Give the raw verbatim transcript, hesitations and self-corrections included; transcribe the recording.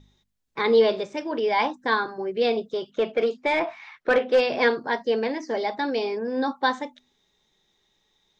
A nivel de seguridad estaba muy bien y qué, qué triste, porque em, aquí en Venezuela también nos pasa